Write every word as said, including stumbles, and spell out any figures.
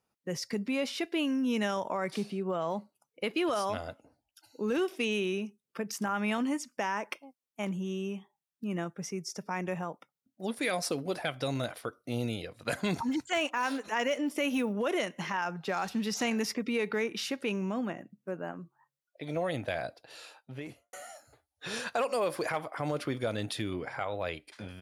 this could be a shipping, you know, arc, if you will. If you will. It's not. Luffy puts Nami on his back and he, you know, proceeds to find her help. Luffy also would have done that for any of them. I'm just saying, I'm, I didn't say he wouldn't have, Josh. I'm just saying this could be a great shipping moment for them. Ignoring that, the I don't know if we, how how much we've gone into how like